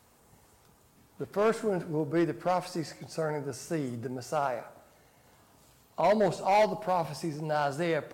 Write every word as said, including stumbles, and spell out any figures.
The first one will be the prophecies concerning the seed, the Messiah. Almost all the prophecies in Isaiah